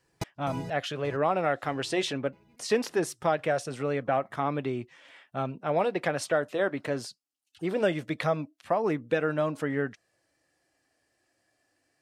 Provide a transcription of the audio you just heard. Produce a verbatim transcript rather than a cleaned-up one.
um, actually later on in our conversation. But since this podcast is really about comedy, um, I wanted to kind of start there, because even though you've become probably better known for your